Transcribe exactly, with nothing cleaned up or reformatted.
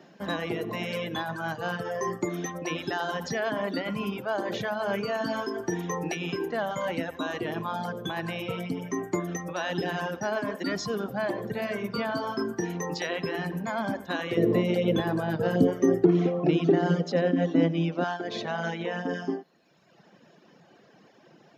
हयते नमः नीलाचलनिवासाय नित्याय परमात्मने बलभद्रसुभद्रव्यां जगन्नाथायते नमः नीलाचलनिवासाय।